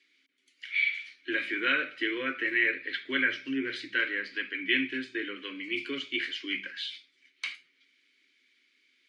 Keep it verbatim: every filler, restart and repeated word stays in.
La ciudad llegó a tener escuelas universitarias dependientes de los dominicos y jesuitas.